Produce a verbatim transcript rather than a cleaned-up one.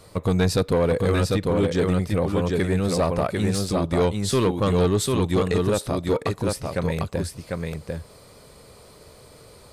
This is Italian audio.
Il condensatore è una tipologia di microfono che viene usata in studio solo quando lo studio è trattato acusticamente.